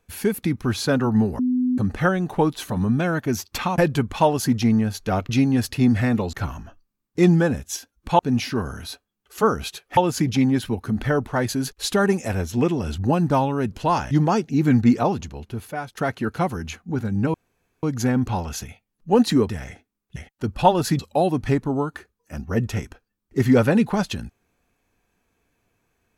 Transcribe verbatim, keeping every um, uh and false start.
fifty percent or more. Comparing quotes from America's top. Head to policy genius dot genius team handles dot com. In minutes, Pop insurers. First, PolicyGenius will compare prices starting at as little as one dollar apply. You might even be eligible to fast-track your coverage with a no-exam policy. Once you obey, the policy does all the paperwork and red tape. If you have any questions,